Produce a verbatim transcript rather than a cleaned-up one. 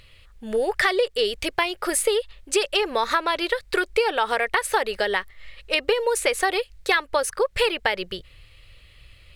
ମୁଁ ଖାଲି ଏଇଥିପାଇଁ ଖୁସି ଯେ ଏ ମହାମାରୀର ତୃତୀୟ ଲହରଟା ସରିଗଲା । ଏବେ ମୁଁ ଶେଷରେ କ୍ୟାମ୍ପସକୁ ଫେରିପାରିବି ।